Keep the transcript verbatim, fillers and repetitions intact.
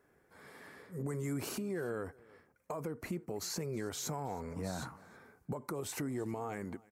When you hear other people sing your songs, yeah. what goes through your mind?